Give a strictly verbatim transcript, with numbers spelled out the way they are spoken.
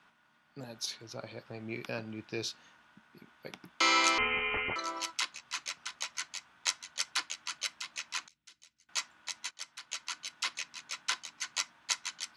That's because I had my mute unmute this. Like,